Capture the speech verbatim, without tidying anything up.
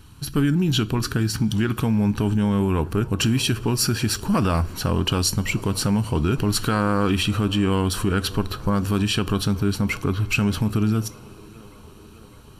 Jest pewien mit, że Polska jest wielką montownią Europy. Oczywiście w Polsce się składa cały czas na przykład samochody. Polska, jeśli chodzi o swój eksport, ponad dwadzieścia procent to jest na przykład przemysł motoryzacyjny.